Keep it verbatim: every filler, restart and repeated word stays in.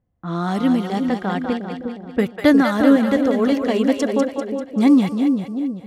ആരുമില്ലാത്ത കാട്ടിൽ പെട്ടെന്ന് ആരോ എന്റെ തോളിൽ കൈവച്ചപ്പോൾ ഞാൻ